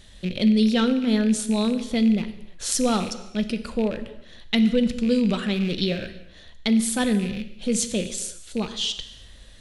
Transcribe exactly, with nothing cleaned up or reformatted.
and the young man's long thin neck swelled like a cord and went blue behind the ear, and suddenly his face flushed.